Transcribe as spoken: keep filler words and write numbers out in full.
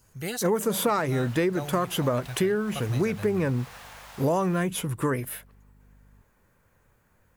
And with a sigh here, David talks about tears and weeping and long nights of grief.